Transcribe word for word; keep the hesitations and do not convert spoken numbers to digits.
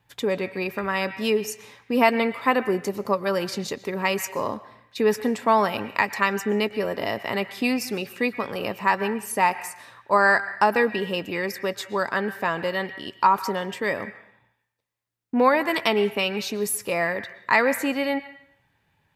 to a degree for my abuse. We had an incredibly difficult relationship through high school. She was controlling, at times manipulative, and accused me frequently of having sex or other behaviors which were unfounded and often untrue. More than anything, she was scared. I receded in